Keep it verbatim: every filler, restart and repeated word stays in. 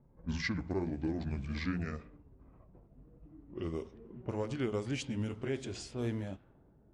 изучили правила дорожного движения, проводили различные мероприятия с своими